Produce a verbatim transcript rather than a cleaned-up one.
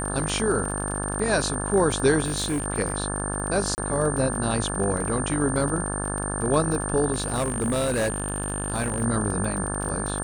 I'm sure. Yes, of course, there's his suitcase. That's the car of that nice boy, don't you remember? The one that pulled us out of the mud at... I don't remember the name of the place.